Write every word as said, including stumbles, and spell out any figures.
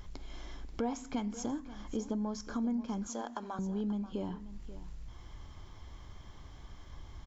Breast cancer is the most common cancer among women here.